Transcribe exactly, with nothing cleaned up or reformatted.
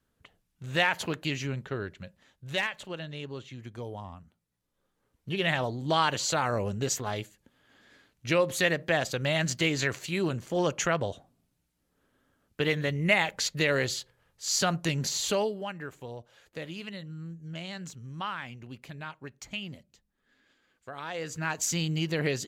That's what gives you encouragement. That's what enables you to go on. You're going to have a lot of sorrow in this life. Job said it best, a man's days are few and full of trouble. But in the next, there is something so wonderful that even in man's mind, we cannot retain it. For eye has not seen, neither has